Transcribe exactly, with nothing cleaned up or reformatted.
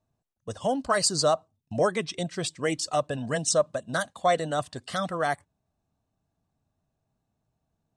With home prices up, mortgage interest rates up, and rents up, but not quite enough to counteract